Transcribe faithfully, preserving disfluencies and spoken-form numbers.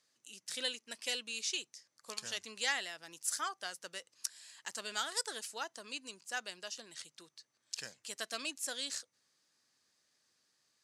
היא התחילה להתנקל בי אישית. כל פעם שהייתי מגיעה אליה, ואני צריכה אותה, אז אתה, ב... אתה במערכת הרפואה תמיד נמצא בעמדה של נחיתות. כן. כי אתה תמיד צריך